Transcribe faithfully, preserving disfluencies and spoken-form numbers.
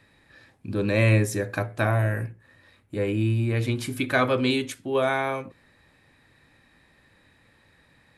Indonésia, Catar. E aí a gente ficava meio tipo a